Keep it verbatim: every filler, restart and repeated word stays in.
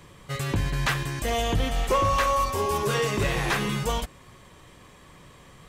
Let it go away.